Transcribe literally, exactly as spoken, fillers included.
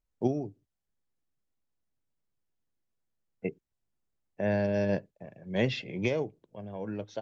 قول. إيه؟ آه آه، ماشي، جاوب وانا هقول لك.